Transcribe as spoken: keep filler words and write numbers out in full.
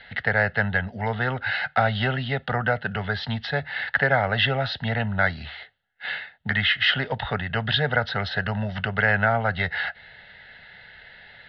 které ten den ulovil, a jel je prodat do vesnice, která ležela směrem na jih. Když šly obchody dobře, vracel se domů v dobré náladě.